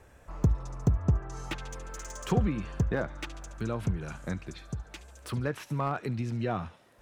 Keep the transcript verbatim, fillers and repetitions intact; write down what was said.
Tobi. Ja. Wir laufen wieder. Endlich. Zum letzten Mal in diesem Jahr.